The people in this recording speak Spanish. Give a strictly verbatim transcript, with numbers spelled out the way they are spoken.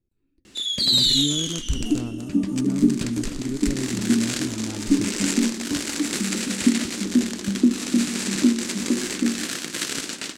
Arriba de la portada, una ventana sirve para iluminar la nave central.